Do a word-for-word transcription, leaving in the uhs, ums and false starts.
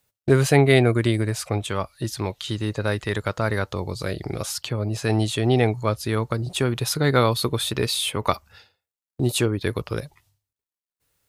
ウェブ宣言のグリーグです。こんにちは。いつも聞いていただいている方ありがとうございます。今日はにせんにじゅうにねんごがつようか日曜日ですが、いかがお過ごしでしょうか。日曜日ということで、